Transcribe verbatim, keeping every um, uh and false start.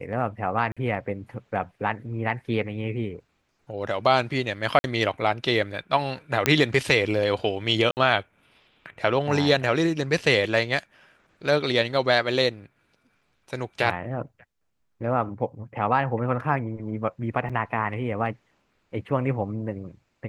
เห็นแล้วแบบแถวบ้านพี่อะเป็นแบบร้านมีร้านเกมอย่างเงี้ยพี่โอ้แถวบ้านพี่เนี่ยไม่ค่อยมีหรอกร้านเกมเนี่ยต้องแถวที่เรียนพิเศษเลยโอ้โหมีเยอะมากแถวโรงเรียนแถใช่วที่เรียนพิเศษอะไรเงี้ยเลิกเรียนก็แวะไปเล่นสนุกจัดใช่แล้วแบบแล้วแบบผมแถวบ้านผมเป็นคนข้างมีมีมีพัฒนาการนะพี่แบบว่าไอ้ช่วงที่ผมหนึ่ง